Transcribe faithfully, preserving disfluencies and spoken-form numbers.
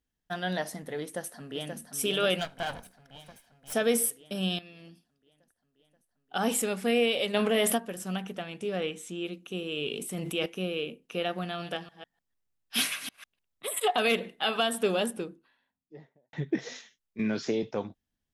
Dando en las entrevistas también, sí lo he notado. ¿Sabes? Em, ay, se me fue el nombre de esta persona que también te iba a decir que sentía que, que era buena onda. A ver, ah, vas tú, vas tú. No sé, Tom.